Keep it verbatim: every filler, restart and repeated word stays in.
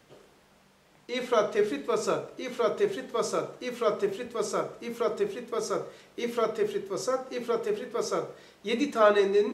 İfrat, tefrit, vasat, ifrat, tefrit, vasat, ifrat, tefrit, vasat, ifrat, tefrit, vasat, ifrat, tefrit, vasat, ifrat, tefrit, vasat. Yedi tanenin